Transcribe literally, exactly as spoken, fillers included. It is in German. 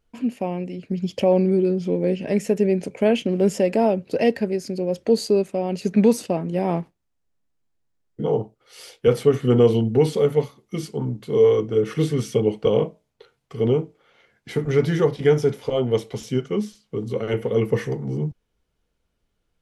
Sachen fahren, die ich mich nicht trauen würde, so, weil ich Angst hätte, wegen zu crashen, aber das ist ja egal. So L K Ws und sowas, Busse fahren, ich würde einen Bus fahren, ja. Genau. Ja, zum Beispiel, wenn da so ein Bus einfach ist und äh, der Schlüssel ist da noch da drinne. Ich würde mich natürlich auch die ganze Zeit fragen, was passiert ist, wenn so einfach alle verschwunden sind.